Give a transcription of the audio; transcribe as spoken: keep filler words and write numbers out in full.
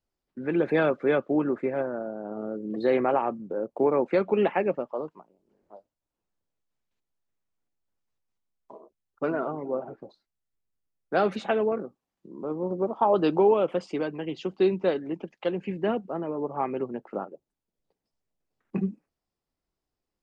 الفيلا فيها فيها بول وفيها زي ملعب كوره وفيها كل حاجه، فخلاص مع يعني. فانا اه بروح افصل. لا مفيش حاجه بره، ب- بروح اقعد جوه افسي بقى دماغي. شفت انت اللي انت بتتكلم فيه في دهب، انا بقى بروح اعمله هناك في العالم.